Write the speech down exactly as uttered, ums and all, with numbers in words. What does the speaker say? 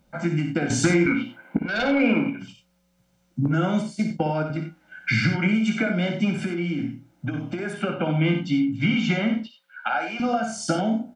de terceiros não índios, não se pode juridicamente inferir do texto atualmente vigente a ilação